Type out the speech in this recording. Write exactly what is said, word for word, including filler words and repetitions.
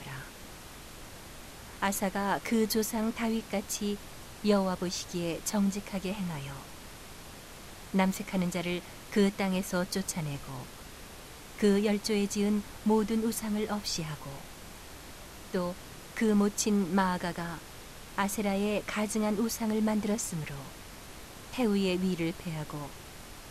아사가 그 조상 다윗같이 여호와 보시기에 정직하게 행하여 남색하는 자를 그 땅에서 쫓아내고 그 열조에 지은 모든 우상을 없이 하고 또 그 모친 마아가가 아세라의 가증한 우상을 만들었으므로 태우의 위를 패하고